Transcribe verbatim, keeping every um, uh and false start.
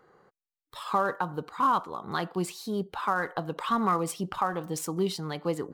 part of the problem? Like, was he part of the problem or was he part of the solution? Like, was it